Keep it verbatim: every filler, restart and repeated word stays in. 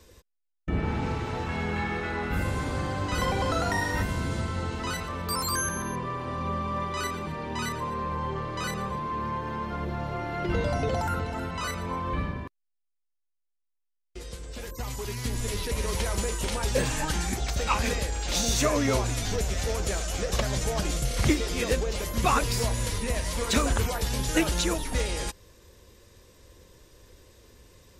Show you. Give you the box to think you.